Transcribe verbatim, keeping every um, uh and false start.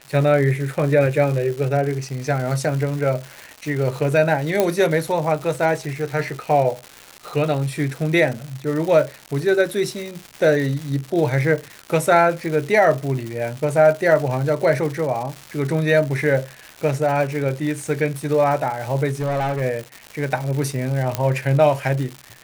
相当于是创建了这样的一个哥斯拉这个形象，然后象征着这个核灾难。因为我记得没错的话，哥斯拉其实它是靠核能去充电的。就如果我记得在最新的一部还是哥斯拉这个第二部里边，哥斯拉第二部好像叫怪兽之王，这个中间不是哥斯拉这个第一次跟基多拉打，然后被基多拉给这个打得不行，然后沉到海底，